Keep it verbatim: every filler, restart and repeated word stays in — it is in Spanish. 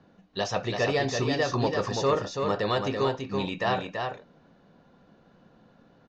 Las aplicaría en su vida como profesor, matemático, militar,